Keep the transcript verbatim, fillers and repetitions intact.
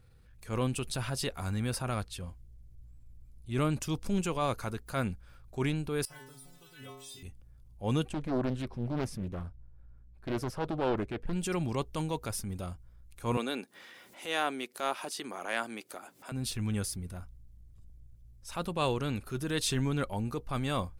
결혼조차 하지 않으며 살아갔죠. 이런 두 풍조가 가득한 고린도에 살던 성도들 역시 어느 쪽이 옳은지 궁금했습니다. 그래서 사도 바울에게 편지로 물었던 것 같습니다. 결혼은 해야 합니까? 하지 말아야 합니까? 하는 질문이었습니다. 사도 바울은 그들의 질문을 언급하며